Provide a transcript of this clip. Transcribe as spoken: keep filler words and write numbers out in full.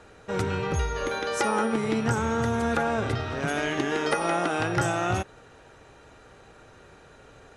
स्वामीनारायण वाला